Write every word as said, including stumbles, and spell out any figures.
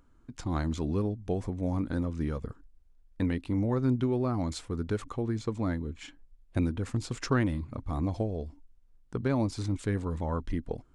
at times a little both of one and of the other, in making more than due allowance for the difficulties of language and the difference of training upon the whole, the balance is in favor of our people.